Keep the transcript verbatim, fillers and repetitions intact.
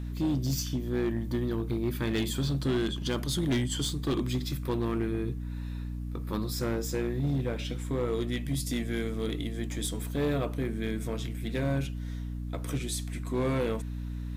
ils disent qu'ils veulent devenir Hokage. Enfin, il a eu soixante. J'ai l'impression qu'il a eu soixante objectifs pendant le. Pendant sa, sa vie. Là, à chaque fois, au début, c'était il veut, il veut tuer son frère. Après, il veut venger le village. Après, je sais plus quoi. Et en...